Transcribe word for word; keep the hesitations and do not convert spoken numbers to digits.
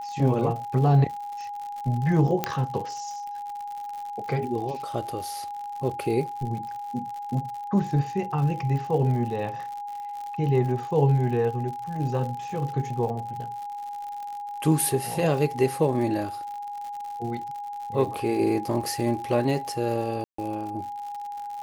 sur la Oui. planète Bureaucratos. Ok? Bureaucratos. Ok. Oui. Où, où tout se fait avec des formulaires. Quel est le formulaire le plus absurde que tu dois remplir? Tout se fait Voilà. avec des formulaires. Oui. Et oui. Ok, donc c'est une planète. euh,